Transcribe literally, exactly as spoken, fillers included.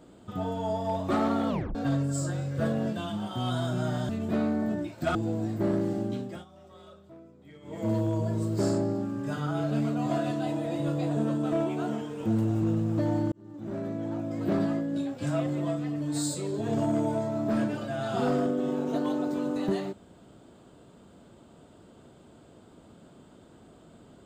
mo ang sa tanan. Ikaw, ikaw ang Diyos. Galing ikaw ang puso ka na.